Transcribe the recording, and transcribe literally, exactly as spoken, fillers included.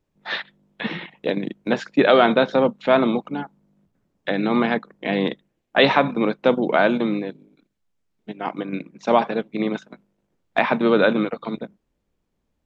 يعني ناس كتير قوي عندها سبب فعلا مقنع ان هم يهاجروا. يعني اي حد مرتبه اقل من ال... من من سبعة آلاف جنيه مثلا، اي حد بيقبض اقل من الرقم ده